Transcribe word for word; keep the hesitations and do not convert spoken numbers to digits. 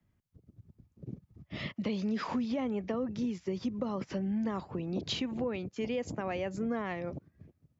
Да и нихуя не долги, заебался нахуй, ничего интересного я знаю.